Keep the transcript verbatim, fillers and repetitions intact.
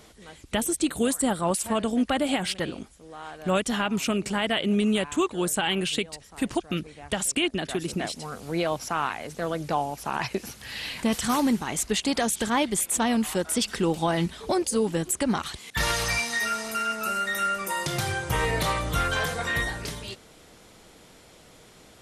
Das ist die größte Herausforderung bei der Herstellung. Leute haben schon Kleider in Miniaturgröße eingeschickt, für Puppen. Das gilt natürlich nicht. Der Traum in Weiß besteht aus drei bis zweiundvierzig Klorollen und so wird's gemacht.